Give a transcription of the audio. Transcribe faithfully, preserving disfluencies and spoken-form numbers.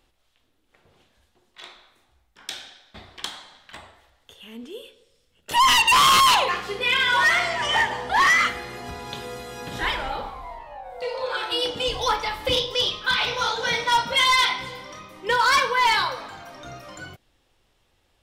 Candy? Candy! Gotcha now! Shiloh? Do you want to eat me or defeat me? I will win the bet! No, I will!